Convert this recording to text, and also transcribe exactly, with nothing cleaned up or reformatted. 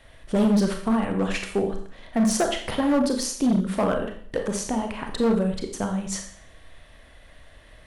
Flames of fire rushed forth, and such clouds of steam followed that the stag had to avert its eyes.